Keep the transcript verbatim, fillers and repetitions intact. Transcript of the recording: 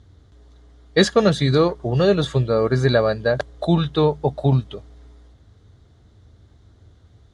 Es conocido uno de los fundadores de la banda Culto Oculto.